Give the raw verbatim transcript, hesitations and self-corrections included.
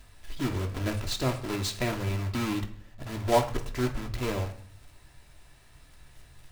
Few of the Mephistopheles family indeed, and had walked with drooping tail.